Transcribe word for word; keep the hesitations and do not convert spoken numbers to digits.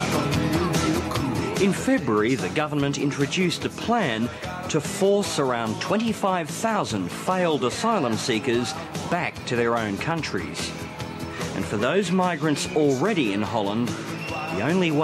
In February, the government introduced a plan to force around twenty-five thousand failed asylum seekers back to their own countries. And for those migrants already in Holland, the only way